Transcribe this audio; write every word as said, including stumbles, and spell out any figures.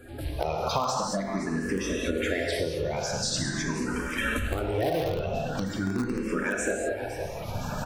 uh, cost-effective and efficient for the transfer of your assets to your children. On the other hand, if you're looking for asset for asset,